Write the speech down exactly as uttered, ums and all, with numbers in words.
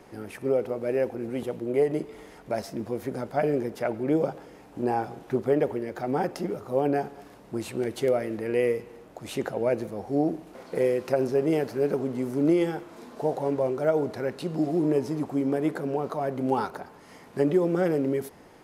Nawashukuru watu wa Bariadi kunirudisha bungeni. Basi nilipofika pale nikachaguliwa na tulipoenda kwenye kamati wakaona Mheshimiwa Chewa aendelee kushika wadhifa huu. E, Tanzania tunaweza kujivunia kwa kwamba angalau utaratibu huu unazidi kuimarika mwaka hadi mwaka. Na ndio maana nime